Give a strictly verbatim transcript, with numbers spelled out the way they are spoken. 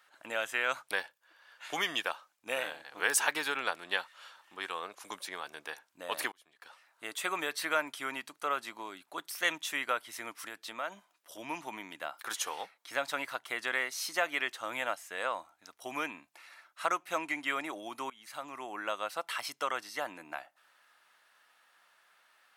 안녕하세요. 네, 봄입니다. 네, 네. 왜 사계절을 나누냐 뭐 이런 궁금증이 왔는데 네. 어떻게 보십니까? 예, 최근 며칠간 기온이 뚝 떨어지고 꽃샘추위가 기승을 부렸지만 봄은 봄입니다. 그렇죠. 기상청이 각 계절의 시작일을 정해놨어요. 그래서 봄은 하루 평균 기온이 오 도 이상으로 올라가서 다시 떨어지지 않는 날.